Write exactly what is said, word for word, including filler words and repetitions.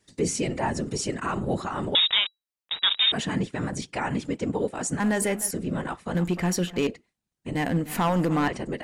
ein bisschen da so ein bisschen Arm hoch, Arm hoch. Wahrscheinlich, wenn man sich gar nicht mit dem Beruf auseinandersetzt, so wie man auch vor einem Picasso steht, wenn er einen Faun gemalt hat mit